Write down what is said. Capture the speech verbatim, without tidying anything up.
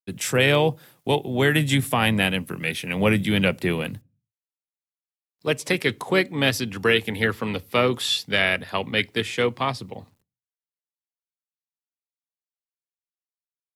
the trail. What, where did you find that information, and what did you end up doing? Let's take a quick message break and hear from the folks that help make this show possible.